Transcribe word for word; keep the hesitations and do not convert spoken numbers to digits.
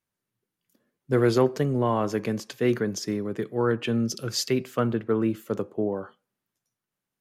The resulting laws against vagrancy were the origins of state-funded relief for the poor.